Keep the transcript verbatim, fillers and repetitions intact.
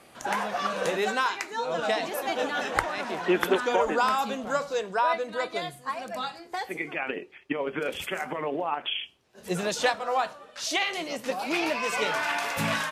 It is not. Okay. Thank you. Let's go to Rob in Brooklyn. Rob in Brooklyn. I think I got it. Yo, is it a strap on a watch? Is it a strap on a watch? Shannon is the queen of this game.